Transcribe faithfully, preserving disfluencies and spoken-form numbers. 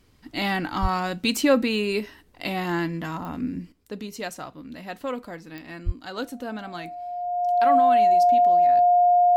And uh, B T O B and um, the B T S album, they had photo cards in it. And I looked at them and I'm like, I don't know any of these people yet.